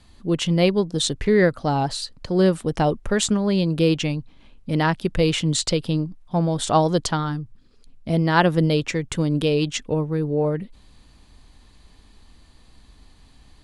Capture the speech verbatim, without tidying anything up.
which enabled the superior class to live without personally engaging in occupations taking almost all the time and not of a nature to engage or reward